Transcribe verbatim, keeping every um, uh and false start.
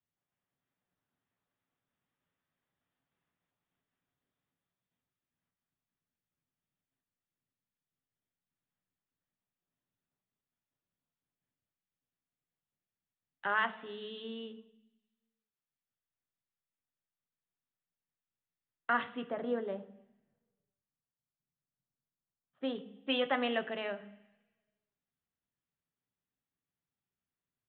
Ah, sí. Ah, sí, terrible. Sí, sí, yo también lo creo.